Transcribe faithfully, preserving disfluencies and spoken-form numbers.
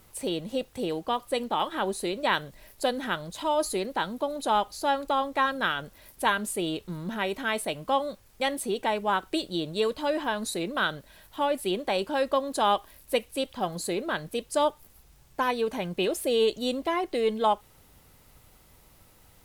前協調各政黨候選人進行初選等工作相當艱難，暫時唔係太成功，因此計劃必然要推向選民，開展地區工作，直接同選民接觸。戴耀廷表示，現階段落